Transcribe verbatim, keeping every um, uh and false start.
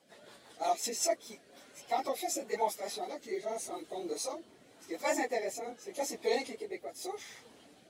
Alors, c'est ça qui... Quand on fait cette démonstration-là, que les gens se rendent compte de ça, ce qui est très intéressant, c'est que là, c'est plus rien que les Québécois de souche,